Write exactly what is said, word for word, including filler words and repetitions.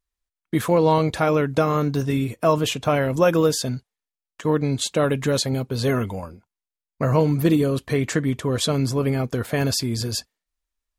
Before long, Tyler donned the elvish attire of Legolas, and Jordan started dressing up as Aragorn. Our home videos pay tribute to our sons living out their fantasies as